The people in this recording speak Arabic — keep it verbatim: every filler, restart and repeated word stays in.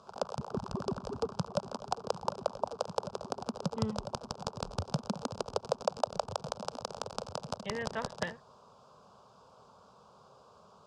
إمم. إيه ده تحفة.